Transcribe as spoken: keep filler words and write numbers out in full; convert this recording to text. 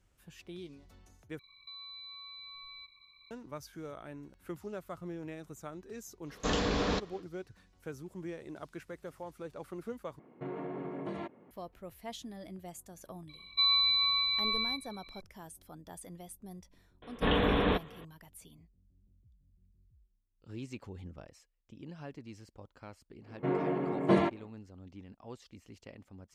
verstehen. Wir was für ein fünfhundertfacher Millionär interessant ist und angeboten wird, versuchen wir in abgespeckter Form vielleicht auch schon fünffachen. For Professional Investors Only. Ein gemeinsamer Podcast von Das Investment und dem Private Banking Magazin. Risikohinweis. Die Inhalte dieses Podcasts beinhalten keine Kaufempfehlungen, sondern dienen ausschließlich der Information